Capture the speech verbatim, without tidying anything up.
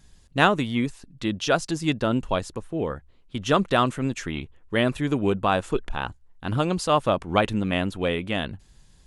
Now the youth did just as he had done twice before. He jumped down from the tree, ran through the wood by a footpath, and hung himself up right in the man's way again.